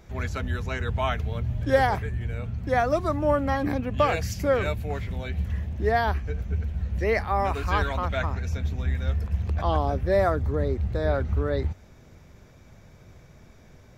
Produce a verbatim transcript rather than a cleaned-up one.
twenty some years later buying one. Yeah. You know? Yeah, a little bit more than nine hundred bucks, yes, too. Yeah, fortunately. Yeah. They are Another hot, zero hot, on the back hot. Of it, essentially, you know? Oh, they are great. They are great.